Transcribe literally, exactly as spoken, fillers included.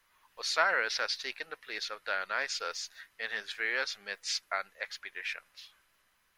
Osiris has taken the place of Dionysus in his various myths and expeditions.